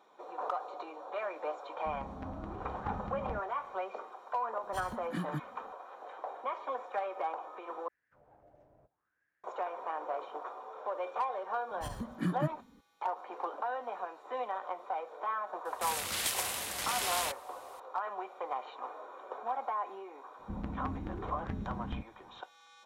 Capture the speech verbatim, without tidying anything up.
You've got to do the very best you can, whether you're an athlete or an organisation. National Australia Bank has been awarded the Australia Foundation for their tailored home loans. Loans help people own their home sooner and save thousands of dollars. I know. I'm with the National. What about you? Tell me the fun, how much you can save.